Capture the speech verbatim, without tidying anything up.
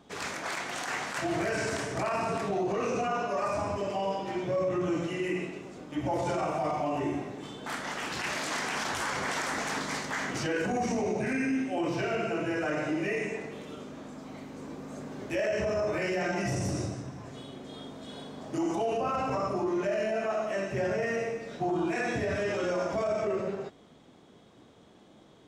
Pour rejoindre le rassemblement du peuple de Guinée, du professeur Alpha Condé. J'ai toujours dit aux jeunes de la Guinée d'être réalistes, de combattre pour leur intérêt, pour l'intérêt de leur peuple.